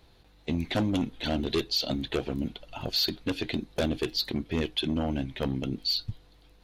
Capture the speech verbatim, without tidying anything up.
Incumbent candidates and government have significant benefits compared to non-incumbents.